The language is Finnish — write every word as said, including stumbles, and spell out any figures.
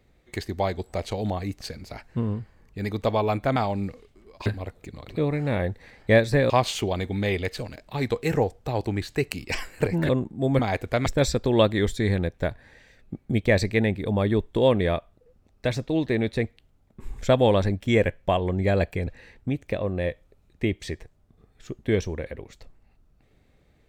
oikeasti vaikuttaa, että se on oma itsensä. Hmm. Ja niin kuin tavallaan tämä on markkinoilla. Juuri näin. Ja se hassua niin kuin meille, että se on aito erottautumistekijä. On mun mielestä, että tämä... Tässä tullaankin just siihen, että mikä se kenenkin oma juttu on. Ja tässä tultiin nyt sen savolaisen kierrepallon jälkeen, mitkä on ne tipsit työsuhde-edusta?